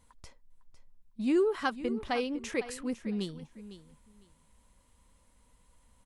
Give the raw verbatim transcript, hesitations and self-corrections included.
You have been playing tricks with me.